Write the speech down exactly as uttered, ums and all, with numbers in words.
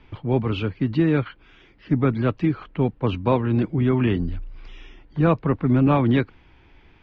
вобразах і дзеях хіба для тых, хто пазбаўлены ўяўлення. Я прапамінаў некалькі